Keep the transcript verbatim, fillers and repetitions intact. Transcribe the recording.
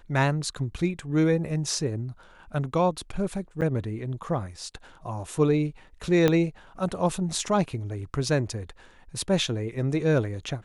man's complete ruin in sin, and God's perfect remedy in Christ are fully, clearly, and often strikingly presented, especially in the earlier chapters.